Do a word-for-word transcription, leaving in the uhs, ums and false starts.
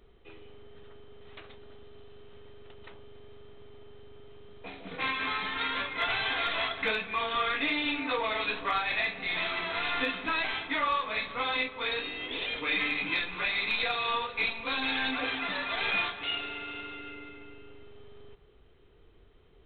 Good morning, the world is bright and new. This night you're always right with Swingin' Radio England.